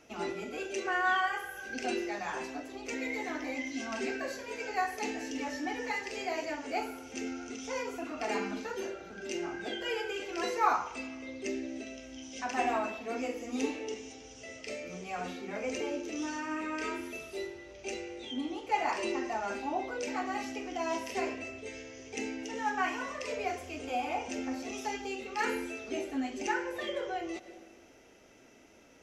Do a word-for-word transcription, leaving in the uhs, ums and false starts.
を入れていきます。尾骨から足骨にかけての平筋をギュッと締めてください。お尻を締める感じで大丈夫です。さらにそこからもう一つ腹筋をギュッと入れていきましょう。腹を広げずに胸を広げていきます。耳から肩は遠くに離してください。そのままよんほん指をつけて腰に添えていきます。ウエストの一番細い部分に